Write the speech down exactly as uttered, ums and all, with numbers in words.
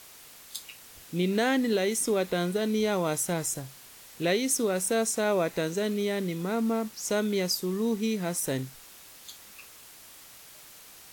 Ni nani rais wa Tanzania wa sasa? Rais wa sasa wa Tanzania ni Mama Samia Suluhu Hassan.